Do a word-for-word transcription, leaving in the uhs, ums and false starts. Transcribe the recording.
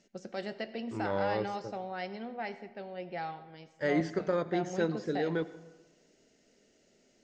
Você pode até pensar, ah, Nossa, nossa, online não vai ser tão legal, mas é isso que eu nossa, tava dá pensando. muito Você leu meu certo.